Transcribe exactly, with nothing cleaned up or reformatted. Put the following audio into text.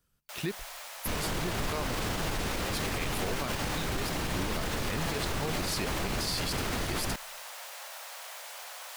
Klip fra tidligere programmer. Vi skal have en forret, en gæst, en hovedret, en anden gæst og især en sidste gæst.